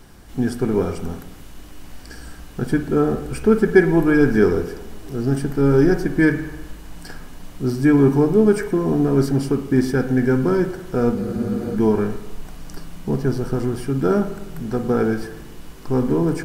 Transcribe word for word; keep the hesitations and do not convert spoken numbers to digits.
не столь важно. Значит, что теперь буду я делать? Значит, я теперь сделаю кладовочку на восемьсот пятьдесят мегабайт от Доры. Вот я захожу сюда, добавить кладовочку.